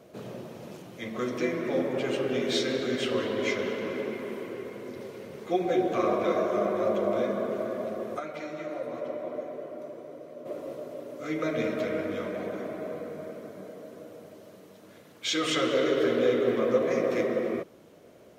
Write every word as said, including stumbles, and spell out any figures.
In quel tempo Gesù disse ai suoi discepoli: come il Padre ha amato me, anche io ho amato voi. Rimanete nel mio amore. Se osserverete i miei comandamenti,